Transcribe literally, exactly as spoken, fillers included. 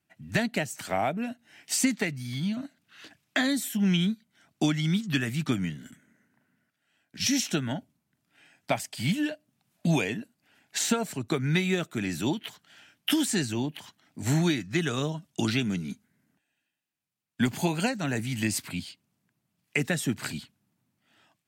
d'incastrables, c'est-à-dire insoumis aux limites de la vie commune. Justement, parce qu'il ou elle s'offre comme meilleur que les autres, tous ces autres voués dès lors aux gémonies. Le progrès dans la vie de l'esprit est à ce prix.